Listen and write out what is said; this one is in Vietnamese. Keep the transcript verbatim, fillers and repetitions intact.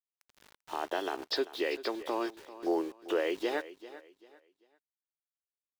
Họ đã làm thức dậy trong tôi nguồn tuệ giác.